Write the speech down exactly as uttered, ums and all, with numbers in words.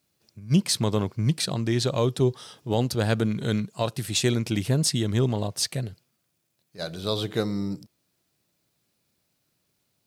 niks, maar dan ook niks aan deze auto, want we hebben een artificiële intelligentie die hem helemaal laat scannen. Ja, dus als ik hem